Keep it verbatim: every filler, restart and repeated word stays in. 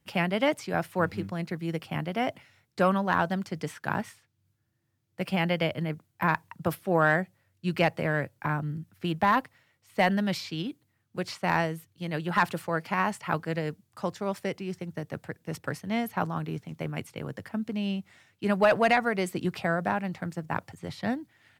candidates. You have four mm-hmm. people interview the candidate. Don't allow them to discuss the candidate in a, uh, before you get their um, feedback. Send them a sheet which says, you know, you have to forecast how good a cultural fit do you think that the per- this person is? How long do you think they might stay with the company? You know, wh- whatever it is that you care about in terms of that position,